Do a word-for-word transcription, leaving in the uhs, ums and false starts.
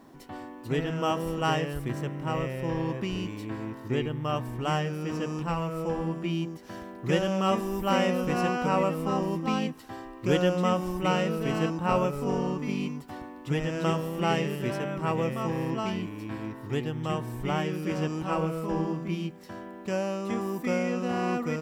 Rhythm of life is a powerful beat. Rhythm of life is a powerful beat. Rhythm of life is a powerful beat. Rhythm of life is a powerful beat. Rhythm of life is a powerful beat. Rhythm of life is a powerful beat. Go, go, go.